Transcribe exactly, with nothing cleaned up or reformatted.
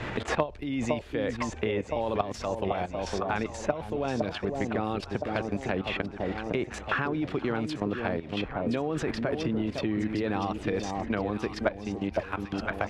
The top easy fix is all about self-awareness, and it's self-awareness with regards to presentation. It's how you put your answer on the page. No one's expecting you to be an artist, no one's expecting you to have the perfect